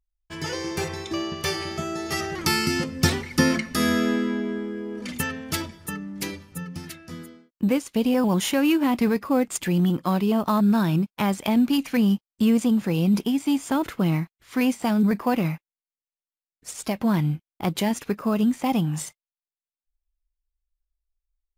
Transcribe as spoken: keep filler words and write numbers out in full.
This video will show you how to record streaming audio online as M P three, using free and easy software, Free Sound Recorder. Step one. Adjust recording settings.